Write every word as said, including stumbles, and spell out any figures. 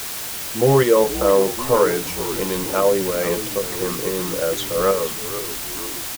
Muriel found courage in an alleyway and took him in as her own.